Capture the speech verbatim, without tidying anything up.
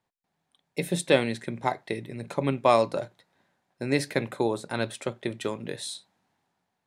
If a stone is compacted in the common bile duct, then this can cause an obstructive jaundice.